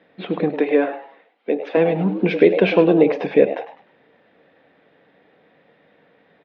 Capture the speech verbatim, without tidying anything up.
Zug hinterher, wenn zwei Minuten später schon der nächste fährt.